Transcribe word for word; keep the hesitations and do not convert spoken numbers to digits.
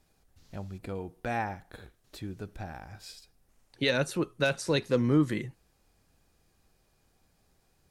and we go back to the past. Yeah, that's what that's like the movie.